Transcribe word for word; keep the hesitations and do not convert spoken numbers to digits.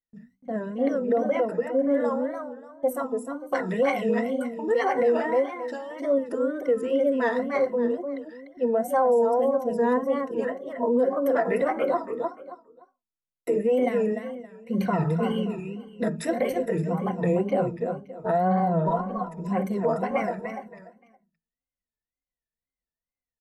Trời ơi, Ừ, đúng đúng em đúng, cũng em cũng thấy lâu lắm. lâu. Thế xong rồi xong bạn đấy lại lại không biết là bạn đấy bạn đấy chơi cứ kiểu gì trên mạng ấy, không biết. Nhưng mà sau cái một thời gian ra thì lại mọi người không thấy bạn đấy đâu nữa. Tự nhiên là thỉnh thoảng thì đợt trước đấy là thỉnh thoảng bạn đấy kiểu kiểu à thỉnh thoảng thì bọn bạn này bạn này